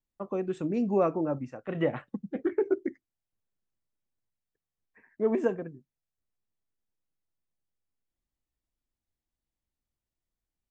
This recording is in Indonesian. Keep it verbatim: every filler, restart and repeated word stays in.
Aku itu seminggu aku nggak bisa kerja. Nggak bisa kerja.